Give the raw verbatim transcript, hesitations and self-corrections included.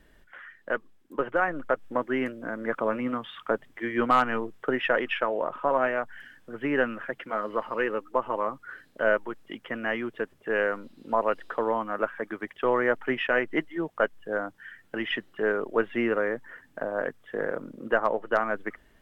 بغداين قد مضين يقرنينوس قد جيومانو طريشا إيتشاو خرايا غزيلا حكمة ظهريضة ظهرة بود كنا يوتت مرض كورونا لخجو فيكتوريا بريشايت إديو قد ريشت وزيرة دها أغدانة